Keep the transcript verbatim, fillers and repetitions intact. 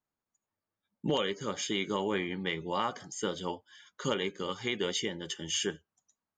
莫雷特是一个位于美国阿肯色州克雷格黑德县的城市。